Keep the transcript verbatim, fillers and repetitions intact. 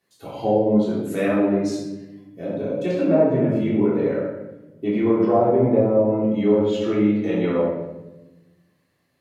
to homes and families. And uh, just imagine if you were there, if you were driving down your street and you're